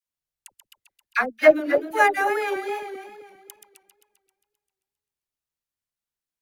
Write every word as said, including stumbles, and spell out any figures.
Ade bubu aɖewoe nye